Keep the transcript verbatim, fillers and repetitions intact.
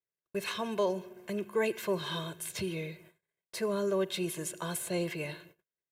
with humble and grateful hearts to you, to our Lord Jesus, our Saviour,